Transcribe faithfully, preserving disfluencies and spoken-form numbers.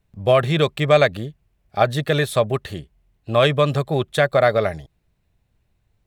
ବଢ଼ି ରୋକିବା ଲାଗି, ଆଜିକାଲି ସବୁଠି, ନଈବନ୍ଧକୁ ଉଚ୍ଚା କରାଗଲାଣି ।